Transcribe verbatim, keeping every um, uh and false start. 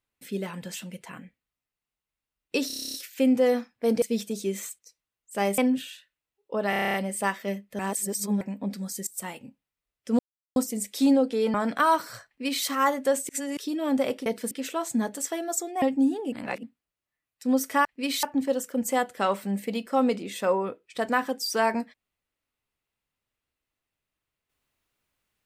Viele haben das schon getan. Ich finde, wenn dir wichtig ist, sei es ein Mensch oder eine Sache, da ist es und du musst es zeigen. Du musst ins Kino gehen und ach, wie schade, dass dieses Kino an der Ecke etwas geschlossen hat. Das war immer so nett, halt nie hingegangen. Du musst Karten wie Schatten für das Konzert kaufen, für die Comedy-Show, statt nachher zu sagen,